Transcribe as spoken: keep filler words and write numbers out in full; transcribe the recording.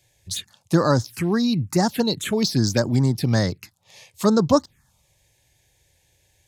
There are three definite choices that we need to make. From the book